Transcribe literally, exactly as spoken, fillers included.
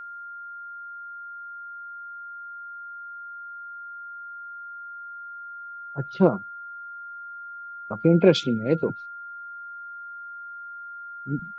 अच्छा, काफी इंटरेस्टिंग है ये तो।